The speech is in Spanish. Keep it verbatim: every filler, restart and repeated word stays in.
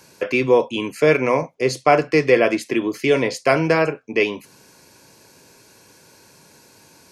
El sistema operativo Inferno es parte de la distribución estándar de Inferno.